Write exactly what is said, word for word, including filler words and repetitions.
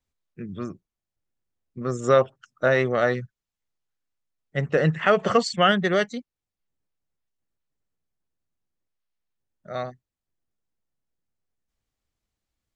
ب- بالظبط. ايوه ايوه. انت انت حابب تخصص معين دلوقتي؟ اه.